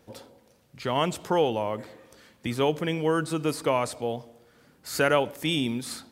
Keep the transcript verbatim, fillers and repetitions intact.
John's prologue, these opening words of this gospel, set out themes